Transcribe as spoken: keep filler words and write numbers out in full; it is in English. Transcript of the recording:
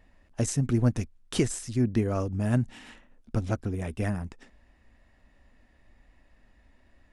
I simply want to kiss you, dear old man, but luckily I can't.